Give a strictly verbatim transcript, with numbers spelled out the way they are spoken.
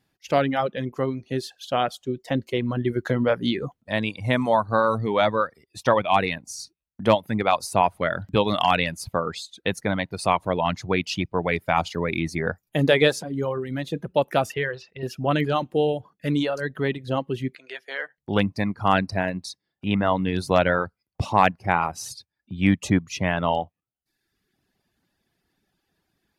starting out and growing his SaaS to ten K monthly recurring revenue. And he, him or her, whoever, start with audience. Don't think about software. Build an audience first. It's going to make the software launch way cheaper, way faster, way easier. And I guess you already mentioned the podcast here is, is one example. Any other great examples you can give here? LinkedIn content, email newsletter, podcast, YouTube channel.